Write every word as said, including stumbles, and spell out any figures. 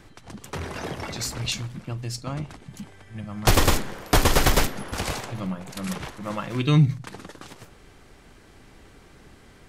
Just make sure we kill this guy. Never mind. Never mind, never mind, never mind. We don't...